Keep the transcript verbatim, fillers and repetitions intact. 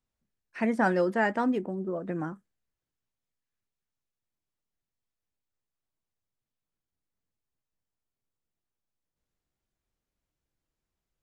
还是想留在当地工作，对吗？